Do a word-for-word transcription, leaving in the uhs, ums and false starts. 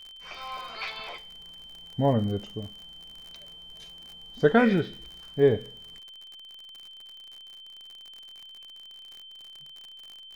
Molim, dečko. Šta kažeš? E.